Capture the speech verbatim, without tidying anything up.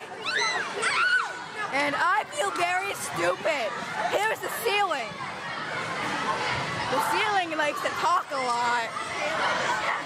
And I feel very stupid. Here's the ceiling. The ceiling likes to talk a lot.